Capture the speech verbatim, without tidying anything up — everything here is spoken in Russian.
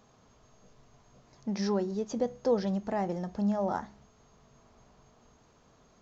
джой я тебя тоже неправильно поняла